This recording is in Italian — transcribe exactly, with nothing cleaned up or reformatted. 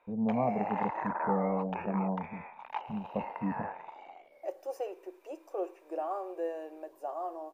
E mia madre soprattutto siamo impazzite. E tu sei il più piccolo, il più grande, il mezzano?